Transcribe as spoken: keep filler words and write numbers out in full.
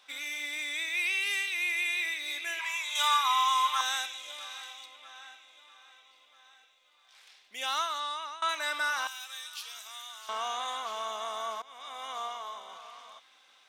میان مرج ها